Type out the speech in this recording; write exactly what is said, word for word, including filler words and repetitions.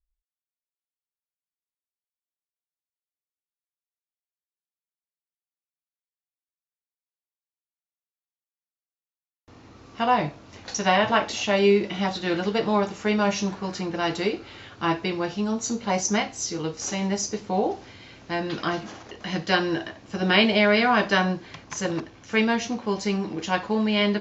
Hello, today I'd like to show you how to do a little bit more of the free motion quilting that I do. I've been working on some placemats. You'll have seen this before. Um, I have done, for the main area, I've done some free motion quilting, which I call meander